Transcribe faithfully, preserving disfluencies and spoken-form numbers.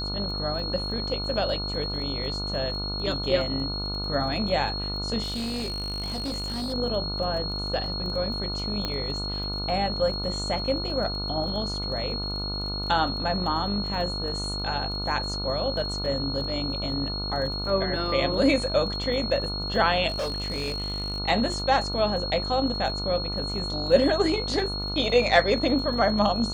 it's been growing. The fruit takes about like two or three years to yep, begin yep. growing. Yeah. So she had these tiny little buds that have been growing for two years. And like the second they were almost ripe, um, my mom has this uh, fat squirrel that's been living in our, oh, our no. family's oak tree, that giant oak tree. And this fat squirrel has, I call him the fat squirrel because he's literally just eating everything from my mom's